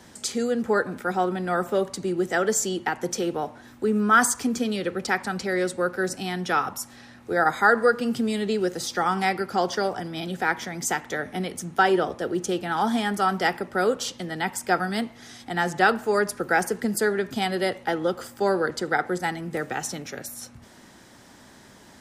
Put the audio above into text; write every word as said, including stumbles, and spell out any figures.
Too important for Haldeman Norfolk to be without a seat at the table. We must continue to protect Ontario's workers and jobs. We are a hardworking community with a strong agricultural and manufacturing sector, and it's vital that we take an all-hands-on-deck approach in the next government. And as Doug Ford's Progressive Conservative candidate, I look forward to representing their best interests.